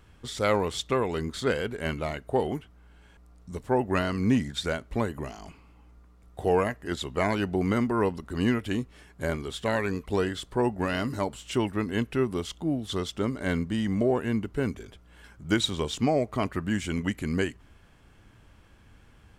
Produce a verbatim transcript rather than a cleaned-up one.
Sarah Sterling said, and I quote, "The program needs that playground. CORAC is a valuable member of the community, and the Starting Place program helps children enter the school system and be more independent. This is a small contribution we can make."